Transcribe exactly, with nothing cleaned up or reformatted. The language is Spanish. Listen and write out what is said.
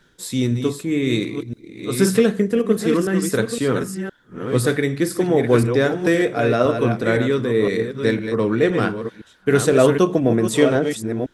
Siento que, o sea, es que la gente lo considera una distracción. O sea, creen que es como voltearte al lado contrario de, del problema. Pero si el auto, como mencionas,